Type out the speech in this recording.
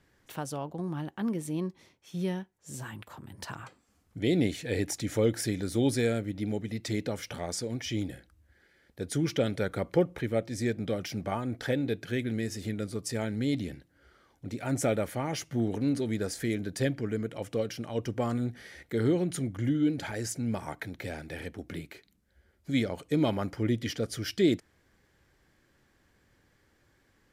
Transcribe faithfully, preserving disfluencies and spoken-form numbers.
Versorgung mal angesehen. Hier sein Kommentar. Wenig erhitzt die Volksseele so sehr wie die Mobilität auf Straße und Schiene. Der Zustand der kaputt privatisierten Deutschen Bahn trendet regelmäßig in den sozialen Medien. Und die Anzahl der Fahrspuren sowie das fehlende Tempolimit auf deutschen Autobahnen gehören zum glühend heißen Markenkern der Republik. Wie auch immer man politisch dazu steht,